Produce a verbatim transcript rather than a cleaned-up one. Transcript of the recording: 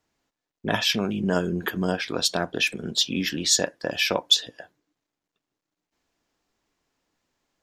Nationally known commercial establishments usually set their shops here.